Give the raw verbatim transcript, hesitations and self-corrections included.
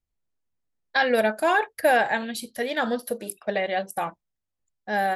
Allora, Cork è una cittadina molto piccola in realtà.